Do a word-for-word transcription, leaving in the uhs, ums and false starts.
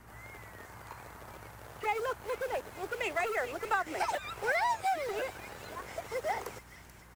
Jay, look, look at me. Look at me right here. Look above me. Where is it?